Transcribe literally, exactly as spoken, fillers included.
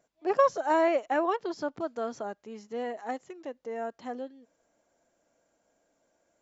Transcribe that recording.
because I I want to support those artists. They I think that their talent